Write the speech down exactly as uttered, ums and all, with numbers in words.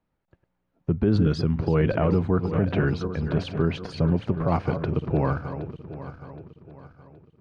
The business employed out-of-work printers and dispersed some of the profit to the poor.